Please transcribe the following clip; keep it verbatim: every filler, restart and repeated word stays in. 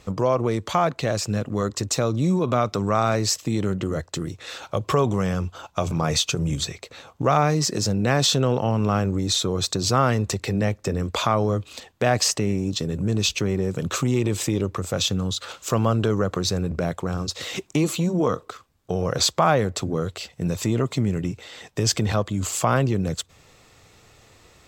the Broadway Podcast Network, to tell you about the Rise Theater Directory, a program of Maestro Music. Rise is a national online resource designed to connect and empower backstage and administrative and creative theater professionals from underrepresented backgrounds. If you work or aspire to work in the theater community, this can help you find your next